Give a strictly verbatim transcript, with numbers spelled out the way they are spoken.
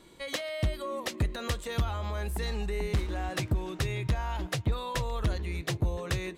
Llego, que esta noche vamos a encender la discoteca. Yo rayo y tu coleta.